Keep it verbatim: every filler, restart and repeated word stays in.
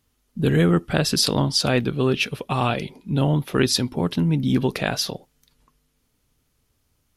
The river passes alongside the village of Eye, known for its important medieval castle.